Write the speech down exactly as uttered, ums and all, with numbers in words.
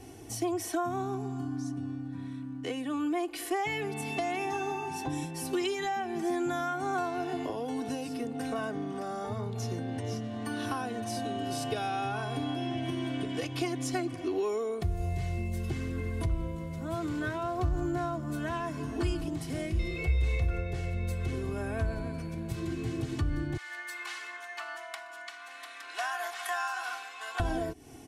Sing songs, they don't make fairy tales sweeter than ours. Oh, they can climb mountains high into the sky, but they can't take the world. Oh no, no, like we can take the world. La da da.